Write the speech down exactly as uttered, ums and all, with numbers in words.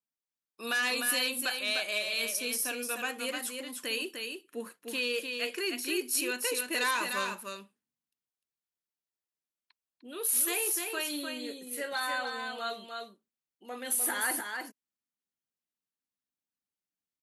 Mas, Mas é, é, é, essa história é babadeira, babadeira te contei, contei porque, porque acredite, acredite, eu até eu esperava. esperava. Não sei, Não sei se foi, se foi sei, sei lá, lá uma, uma, uma, mensagem. uma mensagem.